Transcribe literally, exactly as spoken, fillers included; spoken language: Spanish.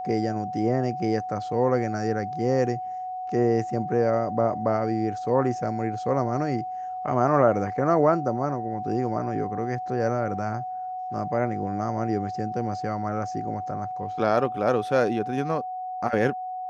que ella no tiene, que ella está sola, que nadie la quiere, que siempre va, va- va a vivir sola y se va a morir sola, mano. Y, ah, mano, la verdad es que no aguanta, mano. Como te digo, mano, yo creo que esto ya la verdad no va para ningún lado, mano. Yo me siento demasiado mal así como están las cosas. Claro, claro, o sea, yo te entiendo, a ver.